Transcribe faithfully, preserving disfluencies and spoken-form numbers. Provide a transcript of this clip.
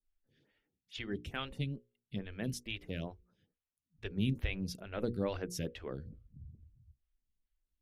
she recounting in immense detail the mean things another girl had said to her.